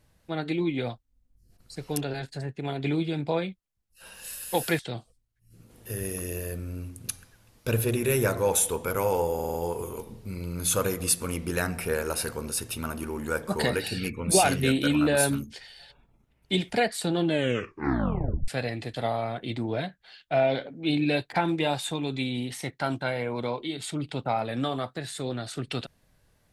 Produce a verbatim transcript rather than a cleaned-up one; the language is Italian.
Settimana di luglio, seconda, terza settimana di luglio in poi? O presto? Ehm, Preferirei agosto, però mm, sarei disponibile anche la seconda settimana di luglio. Ecco, Ok, lei che mi consiglia guardi, per una il, ehm, questione? il prezzo non è differente tra i due, eh, il cambia solo di settanta euro i- sul totale, non a persona, sul totale.